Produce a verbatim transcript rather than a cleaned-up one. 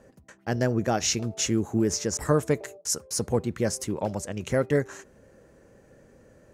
And then we got Xingqiu, who is just perfect support D P S to almost any character.